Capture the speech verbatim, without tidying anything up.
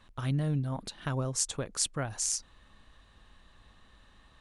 I know not how else to express.